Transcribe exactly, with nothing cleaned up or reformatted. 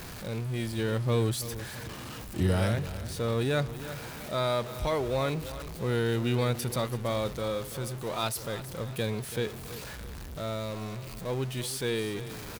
and he's your host. Yeah. So yeah, uh, part one, where we wanted to talk about the physical aspect of getting fit. Um, what would you say